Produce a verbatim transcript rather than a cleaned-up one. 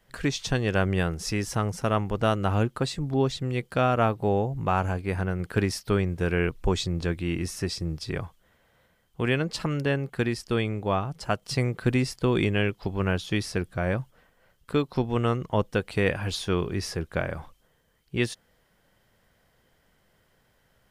크리스천이라면 세상 사람보다 나을 것이 무엇입니까? 라고 말하게 하는 그리스도인들을 보신 적이 있으신지요? 우리는 참된 그리스도인과 자칭 그리스도인을 구분할 수 있을까요? 그 구분은 어떻게 할 수 있을까요? 예수